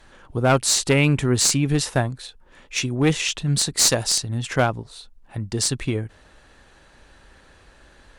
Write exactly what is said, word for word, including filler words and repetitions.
Without staying to receive his thanks, she wished him success in his travels and disappeared.